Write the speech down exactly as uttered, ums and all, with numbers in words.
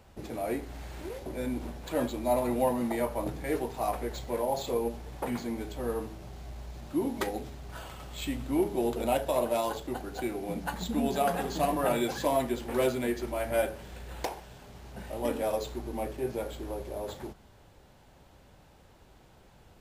tonight in terms of not only warming me up on the table topics, but also using the term Googled. She Googled, and I thought of Alice Cooper too. When school's out for the summer, and this song just resonates in my head. I like Alice Cooper. My kids actually like Alice Cooper.